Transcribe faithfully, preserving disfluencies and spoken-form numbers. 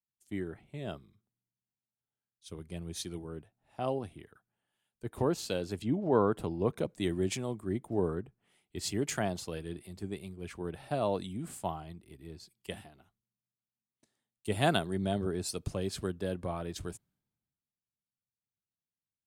fear him. So again, we see the word hell here. The Course says if you were to look up the original Greek word, it's here translated into the English word hell, you find it is Gehenna. Gehenna, remember, is the place where dead bodies were